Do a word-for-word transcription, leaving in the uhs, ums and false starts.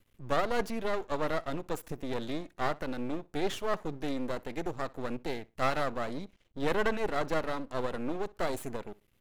ಬಾಲಾಜಿರಾವ್ ಅವರ ಅನುಪಸ್ಥಿತಿಯಲ್ಲಿ ಆತನನ್ನು ಪೇಶ್ವಾ ಹುದ್ದೆಯಿಂದ ತೆಗೆದುಹಾಕುವಂತೆ ತಾರಾಬಾಯಿ ಎರಡನೇ ರಾಜಾರಾಮ್ ಅವರನ್ನು ಒತ್ತಾಯಿಸಿದರು.